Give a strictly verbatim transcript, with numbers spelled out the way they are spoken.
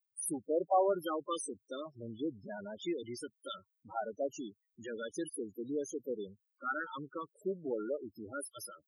Super power जावपाक सोदता म्हणजे ज्ञानाची अधिसत्ता भारताची जगाचेर चलतली अशे तरेन, कारण आमकां खूब व्हडलो इतिहास आसा.